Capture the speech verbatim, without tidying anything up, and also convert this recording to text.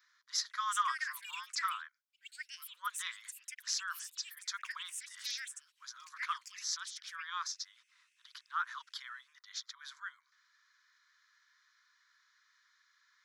This had gone on for a long time, but one day, the servant who took away the dish was overcome with such curiosity that he could not help carrying the dish to his room.